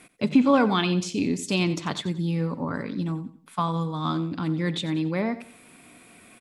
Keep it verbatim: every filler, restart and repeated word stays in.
If people are wanting to stay in touch with you or, you know, follow along on your journey, where